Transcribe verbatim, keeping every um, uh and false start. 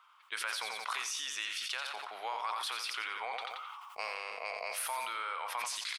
de façon précise et efficace pour pouvoir raccourcir le cycle de vente en, en, en, fin, de, en fin de cycle.